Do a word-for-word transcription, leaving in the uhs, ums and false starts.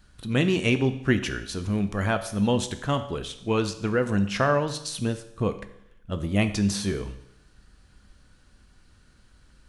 Many able preachers, of whom perhaps the most accomplished was the Reverend Charles Smith Cook of the Yankton Sioux.